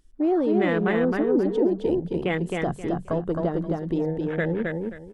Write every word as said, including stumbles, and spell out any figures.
Really, ma'am, I was only joking, began Stuffy, gulping down his beer.